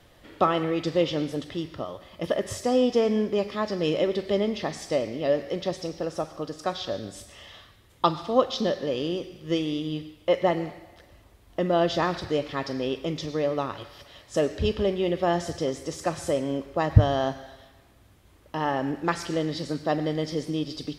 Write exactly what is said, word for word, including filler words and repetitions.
binary divisions and people. If it had stayed in the academy, it would have been interesting, you know, interesting philosophical discussions. Unfortunately, the, it then emerged out of the academy into real life. So people in universities discussing whether um, masculinities and femininities needed to be